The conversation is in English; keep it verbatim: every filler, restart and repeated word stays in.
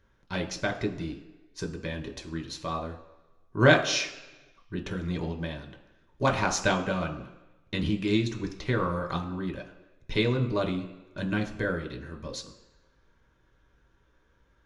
"I expected thee," said the bandit to Rita's father. "Wretch!" returned the old man, "what hast thou done?" And he gazed with terror on Rita, pale and bloody, a knife buried in her bosom.